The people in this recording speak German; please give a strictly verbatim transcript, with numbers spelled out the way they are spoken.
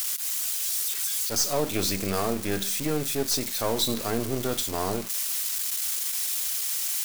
Das Audiosignal wird vierundvierzigtausendeinhundert Mal